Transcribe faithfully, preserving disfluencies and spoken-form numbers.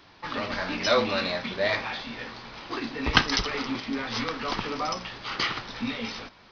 Don't have no money after that. What is the nation phrase you should ask your doctor about? Nathan.